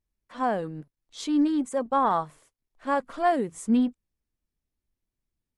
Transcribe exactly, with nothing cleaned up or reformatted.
home. She needs a bath. Her clothes need